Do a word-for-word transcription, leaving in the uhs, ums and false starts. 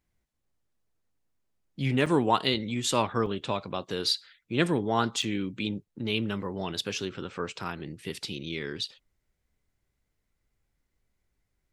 you never want, and you saw Hurley talk about this, you never want to be named number one, especially for the first time in fifteen years.